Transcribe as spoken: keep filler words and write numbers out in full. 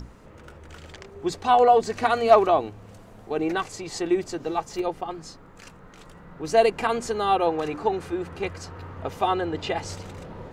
Was Paolo Di Canio wrong when he Nazi saluted the Lazio fans? Was Eric Cantona wrong when he kung fu kicked a fan in the chest?